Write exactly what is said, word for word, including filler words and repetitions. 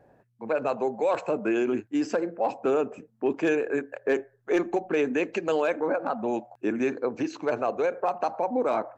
O governador gosta dele, isso é importante, porque ele compreender que não é governador. Ele, o vice-governador é para tapar buraco.